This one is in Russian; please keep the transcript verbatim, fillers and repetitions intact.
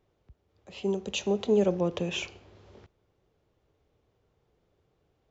афина почему ты не работаешь